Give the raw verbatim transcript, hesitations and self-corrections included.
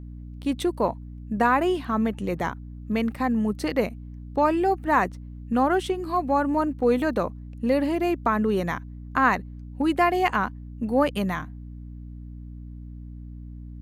ᱠᱤᱪᱷᱩᱠ ᱫᱟᱲᱮᱭ ᱦᱟᱢᱮᱴ ᱞᱮᱫᱟ, ᱢᱮᱱᱠᱷᱟᱱ ᱢᱩᱪᱟᱹᱫ ᱨᱮ ᱯᱚᱞᱞᱚᱵᱽ ᱨᱟᱡᱽ ᱱᱚᱨᱚᱥᱤᱝᱦᱚ ᱵᱚᱨᱢᱚᱱ ᱯᱳᱭᱞᱳ ᱫᱚ ᱞᱟᱹᱲᱦᱟᱹᱭ ᱨᱮᱭ ᱯᱟᱹᱰᱩᱭᱮᱱᱟ ᱟᱨ ᱦᱩᱭᱫᱟᱲᱮᱭᱟᱜᱼᱟ ᱜᱚᱡᱽ ᱮᱱᱟ ᱾